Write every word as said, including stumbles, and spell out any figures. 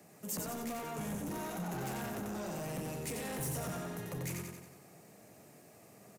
Tomorrow night, I can't stop.